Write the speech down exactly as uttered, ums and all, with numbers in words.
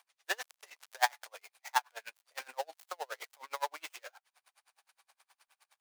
This exactly happened in an old story from Norwegia.